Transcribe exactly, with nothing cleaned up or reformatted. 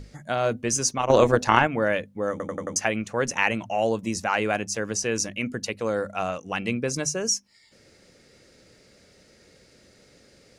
uh, business model over time where it, where it's heading towards adding all of these value-added services, and in particular, uh, lending businesses.